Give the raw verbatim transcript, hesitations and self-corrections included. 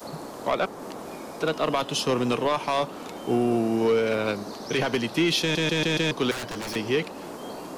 وعلى الأقل ثلاث أربعة أشهر من الراحة وريهابيليتيشن كل زي هيك.